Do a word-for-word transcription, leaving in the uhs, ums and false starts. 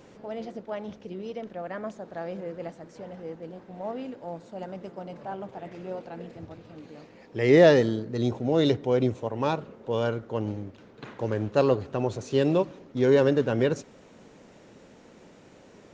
jóvenes ya se puedan inscribir en programas a través de, de las acciones de, del INJUMóvil o solamente conectarlos para que luego tramiten, por ejemplo? La idea del, del INJUMóvil es poder informar, poder con, comentar lo que estamos haciendo y obviamente también